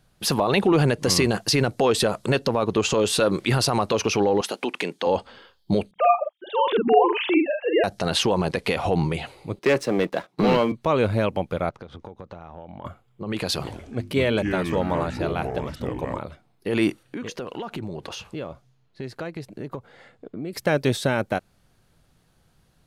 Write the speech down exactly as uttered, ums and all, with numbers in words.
se vaan niin kuin lyhennettäisiin mm. siinä, siinä pois ja nettovaikutus olisi ihan sama, että olisiko sulla ollut sitä tutkintoa, mutta että tänne Suomeen tekee hommia. Mutta tiedätkö mitä? Mulla mm. on paljon helpompi ratkaisu koko tähän hommaan. No mikä se on? Me kielletään suomalaisia lähtemästä ulkomaille. Eli yksi lakimuutos. Joo. Siis kaikista, niin kuin, miksi täytyy säätää?